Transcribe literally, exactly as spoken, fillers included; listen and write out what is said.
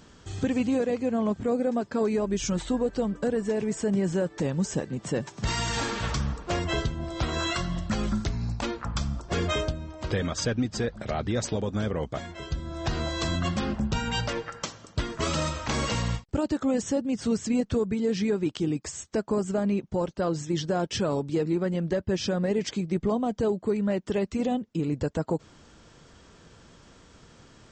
Prvi dio regionalnog programa, kao i obično subotom, rezervisan je za temu sedmice. Tema sedmice Radija Slobodna Evropa. Proteklu je sedmicu u svijetu obilježio Wikileaks, takozvani portal zviždača, objavljivanjem depeša američkih diplomata u kojima je tretiran ili da tako